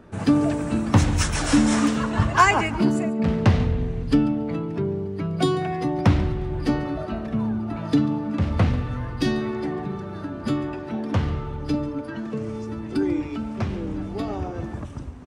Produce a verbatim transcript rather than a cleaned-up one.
I didn't say.